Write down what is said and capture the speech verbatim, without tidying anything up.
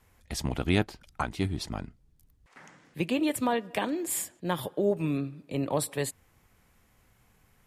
Es moderiert Antje Hüßmann. Wir gehen jetzt mal ganz nach oben in Ost-West.